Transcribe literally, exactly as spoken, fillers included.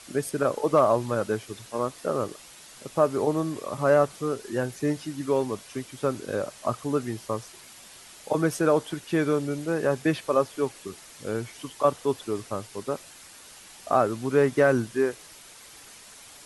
Mesela o da Almanya'da yaşıyordu falan filan ama e, tabii onun hayatı yani seninki gibi olmadı. Çünkü sen e, akıllı bir insansın. O mesela o Türkiye'ye döndüğünde yani beş parası yoktu. E, Stuttgart'ta oturuyordu kanka o da. Abi buraya geldi.